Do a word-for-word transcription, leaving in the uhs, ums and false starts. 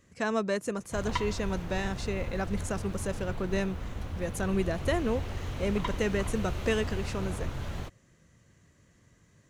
כמה בעצם הצד השני של המטבע שאליו נחשפנו בספר הקודם ויצאנו מדעתנו, מתבטא בעצם בפרק הראשון הזה.